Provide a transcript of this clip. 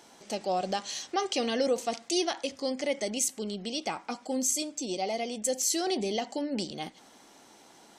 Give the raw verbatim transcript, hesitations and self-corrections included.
corda, ma anche una loro fattiva e concreta disponibilità a consentire la realizzazione della combine.